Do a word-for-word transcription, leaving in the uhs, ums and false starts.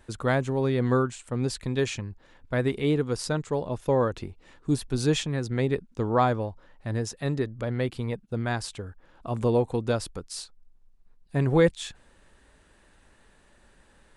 has gradually emerged from this condition by the aid of a central authority, whose position has made it the rival and has ended by making it the master of the local despots, and which,